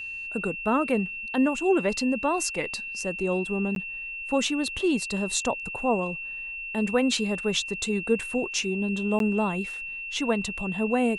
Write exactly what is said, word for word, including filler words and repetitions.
"A good bargain, and not all of it in the basket," said the old woman, for she was pleased to have stopped the quarrel, and when she had wished the two good fortune and a long life, she went upon her way again.